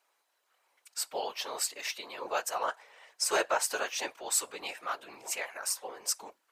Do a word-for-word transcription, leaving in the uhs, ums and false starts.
Spoločnosť ešte neuvádzala svoje pastoračné pôsobenie v Maduniciach na Slovensku,